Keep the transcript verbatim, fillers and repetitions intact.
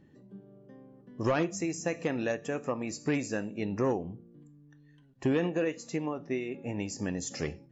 writes a second letter from his prison in Rome to encourage Timothy in his ministry.